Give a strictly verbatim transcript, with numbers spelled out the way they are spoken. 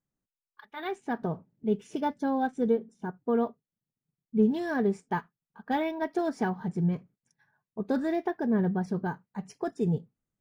新しさと歴史が調和する札幌。リニューアルした赤レンガ庁舎をはじめ、訪れたくなる場所があちこちに。